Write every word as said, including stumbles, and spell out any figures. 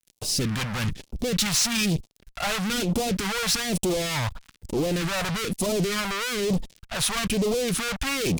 said Gudbrand. "But you see, I have not got the horse after all. But when I got a bit farther on the road, I swapped it away for a pig.